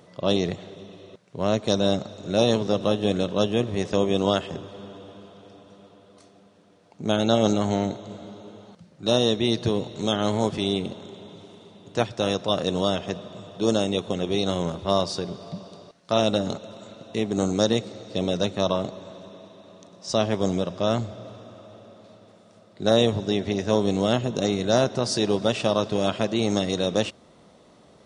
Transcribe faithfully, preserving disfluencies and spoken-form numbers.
غيره. وهكذا لا يفضي الرجل للرجل في ثوب واحد، معناه أنه لا يبيت معه في تحت غطاء واحد دون أن يكون بينهما فاصل. قال ابن الملك كما ذكر صاحب المرقاة: لا يفضي في ثوب واحد، أي لا تصل بشرة أحدهما إلى بشرة